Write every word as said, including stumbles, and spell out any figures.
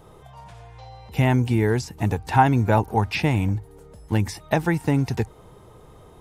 Cam gears and a timing belt or chain links everything to the